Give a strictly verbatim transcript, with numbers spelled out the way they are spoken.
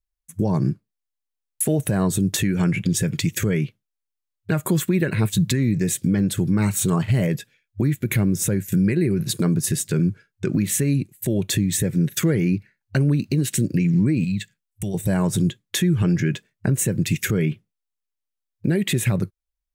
one, four thousand two hundred seventy-three. Now, of course, we don't have to do this mental maths in our head. We've become so familiar with this number system that we see four two seven three and we instantly read four thousand two hundred seventy-three. Notice how the